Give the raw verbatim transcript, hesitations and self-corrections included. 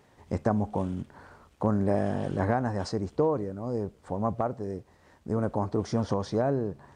estamos con, con la, las ganas de hacer historia, ¿no? De formar parte de, de una construcción social